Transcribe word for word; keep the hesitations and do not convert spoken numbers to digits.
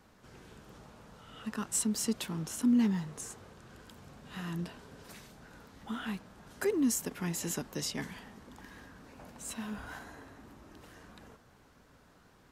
I got some citrons, some lemons, and my goodness, the price is up this year. So